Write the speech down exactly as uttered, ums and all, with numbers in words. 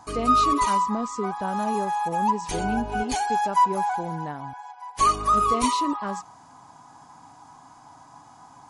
Attention Azma Sultana, your phone is ringing. Please pick up your phone now. Attention Azma.